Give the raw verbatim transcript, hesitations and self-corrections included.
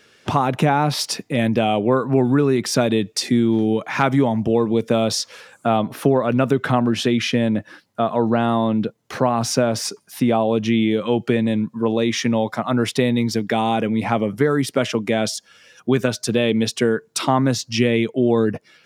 podcast, and uh, we're we're really excited to have you on board with us um, for another conversation uh, around process theology, open and relational understandings of God. And we have a very special guest with us today, Mister Thomas J. Oord.